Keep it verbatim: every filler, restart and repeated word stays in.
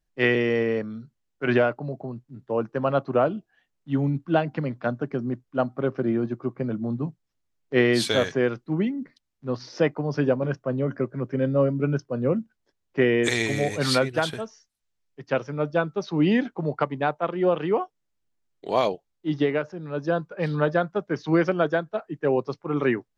eh, pero ya como con todo el tema natural. Y un plan que me encanta, que es mi plan preferido, yo creo que en el mundo, es sí. hacer tubing. No sé cómo se llama en español, creo que no tiene nombre en español, que es eh, como en unas sí, llantas, no sé. echarse unas llantas, subir como caminata arriba, arriba. Wow. Y llegas en una llanta, en una llanta, te subes en la llanta y te botas por el río.